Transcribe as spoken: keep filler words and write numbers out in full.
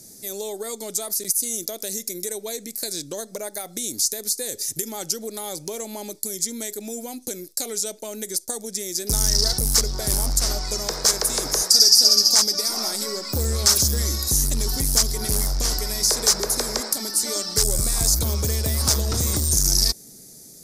And Lil Rel gonna drop sixteen. Thought that he can get away because it's dark, but I got beams. Step step. Did my dribble, now it's blood on Mama Queens. You make a move, I'm putting colors up on niggas' purple jeans. And I ain't rapping for the band, I'm trying to put on for the team. So they tell him calm me down, now he reported on the screen. And if we funkin', then we funkin', ain't shit in between. We coming to your door with mask on, but it ain't Halloween.